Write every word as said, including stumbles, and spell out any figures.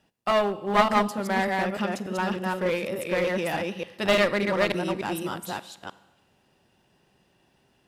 oh, welcome to America, come to the land of the free, it's great here, but they don't really want to leave as much.